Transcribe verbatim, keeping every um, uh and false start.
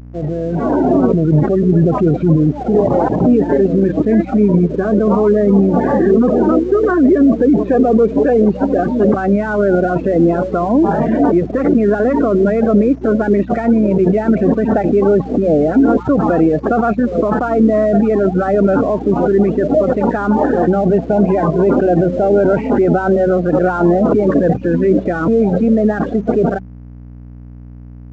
Możemy powiedzieć na pierwszym miejscu. Jesteśmy szczęśliwi, zadowoleni. No co nam więcej trzeba do szczęścia? Wspaniałe wrażenia są. Jest tak niedaleko od mojego miejsca zamieszkania, nie wiedziałam, że coś takiego istnieje. No super jest, towarzystwo fajne, wiele znajomych osób, z którymi się spotykam. Nowy sąd jak zwykle wesoły, rozśpiewany, rozegrany, piękne przeżycia. Jeździmy na wszystkie